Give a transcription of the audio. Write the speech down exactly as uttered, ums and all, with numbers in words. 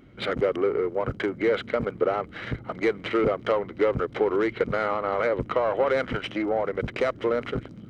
So I've got uh, one or two guests coming, but I'm I'm getting through. I'm talking to the governor of Puerto Rico now, and I'll have a car. What entrance do you want him, at the Capitol entrance?